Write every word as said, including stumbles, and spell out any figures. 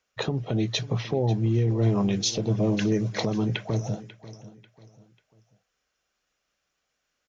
company to perform year-round instead of only in clement weather.